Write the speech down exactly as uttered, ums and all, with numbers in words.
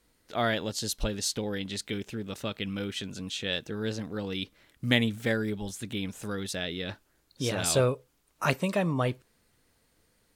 all right, let's just play the story and just go through the fucking motions and shit. There isn't really many variables the game throws at you. Yeah, so, so I think I might